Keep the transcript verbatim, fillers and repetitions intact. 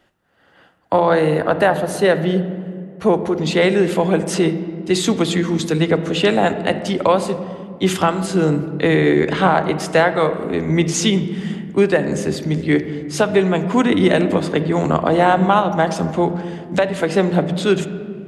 Og, øh, og derfor ser vi på potentialet i forhold til det supersygehus, der ligger på Sjælland, at de også i fremtiden øh, har et stærkere øh, medicinuddannelsesmiljø. Så vil man kunne det i alle vores regioner, og jeg er meget opmærksom på, hvad det for eksempel har betydet